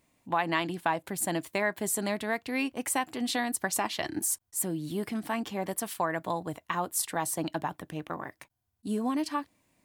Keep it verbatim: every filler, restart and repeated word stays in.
Why ninety-five percent of therapists in their directory accept insurance for sessions, so you can find care that's affordable without stressing about the paperwork. You want to talk